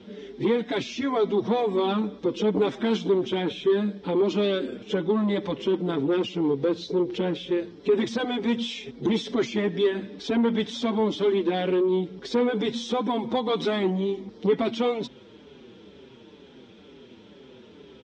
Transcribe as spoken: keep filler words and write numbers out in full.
Wielka siła duchowa potrzebna w każdym czasie, a może szczególnie potrzebna w naszym obecnym czasie, kiedy chcemy być blisko siebie, chcemy być z sobą solidarni, chcemy być z sobą pogodzeni, nie patrząc